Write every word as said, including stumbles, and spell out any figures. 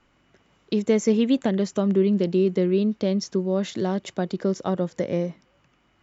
if there's a heavy thunderstorm during the day the rain tends to wash large particles out of the air